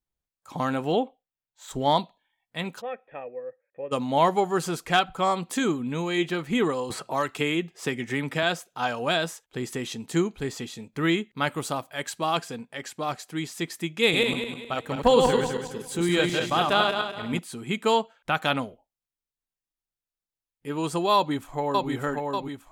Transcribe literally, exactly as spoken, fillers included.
Carnival, Swamp, and Clock Tower for the Marvel versus. Capcom two New Age of Heroes arcade, Sega Dreamcast, iOS, PlayStation two, PlayStation three, Microsoft Xbox, and Xbox three sixty game by composers Tetsuya Shibata and Mitsuhiko Takano. It was a while before we heard